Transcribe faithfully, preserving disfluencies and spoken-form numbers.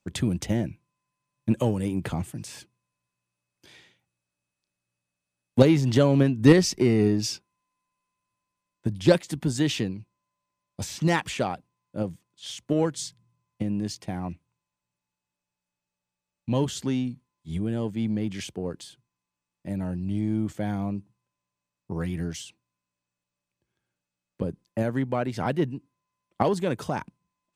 We're two and ten, and zero and eight in conference. Ladies and gentlemen, this is the juxtaposition, a snapshot of sports in this town. Mostly U N L V major sports and our newfound Raiders. But everybody, I didn't. I was going to clap.